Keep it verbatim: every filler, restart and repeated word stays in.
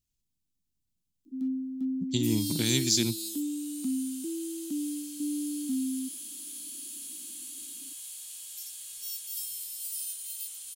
Y es difícil.